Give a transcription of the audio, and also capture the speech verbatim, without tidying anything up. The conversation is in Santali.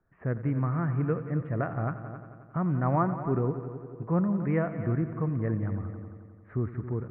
ᱥᱟᱹᱨᱫᱤ ᱢᱟᱦᱟ ᱦᱤᱞᱳᱜ ᱮᱢ ᱪᱟᱞᱟᱜᱼᱟ, ᱟᱢ ᱱᱟᱣᱟᱱ ᱯᱩᱨᱟᱹᱣ ᱜᱚᱱᱚᱝ ᱨᱮᱭᱟᱜ ᱫᱩᱨᱤᱵ ᱠᱚᱢ ᱧᱮᱞ ᱧᱟᱢᱟ᱾ ᱥᱩᱨ ᱥᱩᱯᱩᱨ